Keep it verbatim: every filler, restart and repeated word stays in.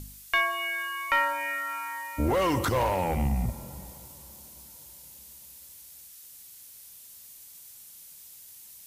Welcome.